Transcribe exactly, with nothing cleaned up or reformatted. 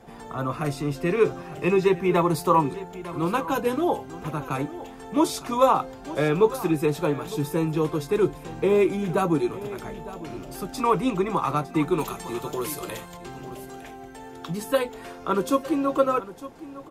あの配信してる エヌジェーピーダブリュー ストロングの中での戦い、もしくは、えー、モクスリー選手が今主戦場としてる エーイーダブリュー の戦い、そっちのリングにも上がっていくのかっていうところですよね。実際あの直近で行われた